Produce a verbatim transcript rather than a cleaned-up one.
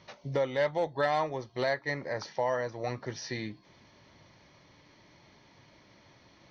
The level ground was blackened as far as one could see.